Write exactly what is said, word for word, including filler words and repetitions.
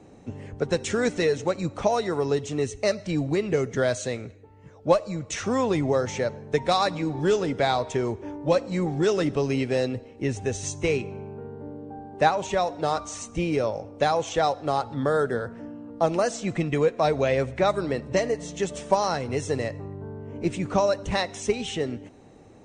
But the truth is, what you call your religion is empty window dressing. What you truly worship, the God you really bow to, what you really believe in, is the state. Thou shalt not steal. Thou shalt not murder. Unless you can do it by way of government, then it's just fine, isn't it? If you call it taxation,